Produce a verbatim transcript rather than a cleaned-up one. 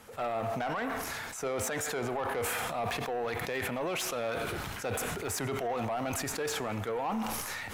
uh, memory. So thanks to the work of uh, people like Dave and others, uh, that's a suitable environment these days to run Go on.